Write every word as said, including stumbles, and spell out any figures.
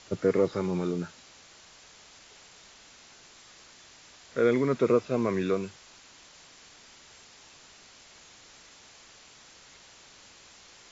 La terraza mamalona. En alguna terraza mamilona.